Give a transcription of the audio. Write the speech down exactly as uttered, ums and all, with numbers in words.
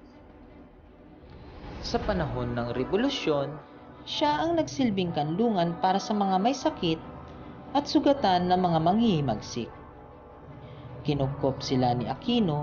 Sa panahon ng Rebolusyon, siya ang nagsilbing kanlungan para sa mga may sakit at sugatan ng mga manghihimagsik. Kinupkop sila ni Aquino